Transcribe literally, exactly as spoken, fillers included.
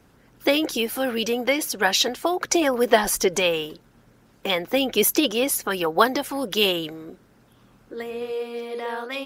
Thank you for reading this Russian folktale with us today. And thank you, Stigis, for your wonderful game. Little